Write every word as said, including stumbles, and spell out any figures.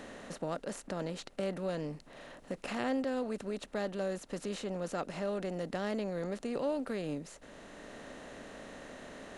what astonished Edwin. The candour with which Bradlaugh's position was upheld in the dining room of the Orgreaves.